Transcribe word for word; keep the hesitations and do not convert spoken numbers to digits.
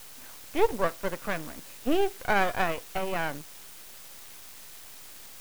did work for the Kremlin. He's uh, a, a um,